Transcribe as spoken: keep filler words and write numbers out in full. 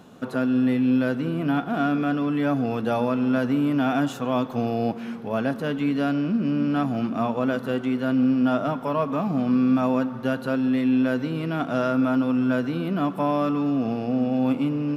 للذين آمنوا اليهود والذين أشركوا ولتجدنهم أو لتجدن أقربهم مودة للذين آمنوا الذين قالوا إن